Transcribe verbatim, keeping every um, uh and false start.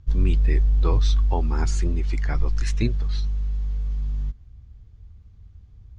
Admite dos o más significados distintos.